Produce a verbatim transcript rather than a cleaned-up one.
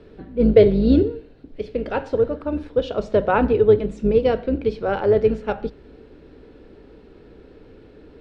in Berlin. Ich bin gerade zurückgekommen, frisch aus der Bahn, die übrigens mega pünktlich war. Allerdings habe ich